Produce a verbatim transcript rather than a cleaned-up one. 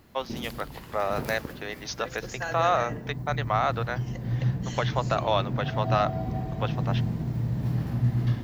sozinho pra, pra, né, porque o início da festa tem que estar tá, tá animado, né? Não pode faltar, ó, não pode faltar, não pode faltar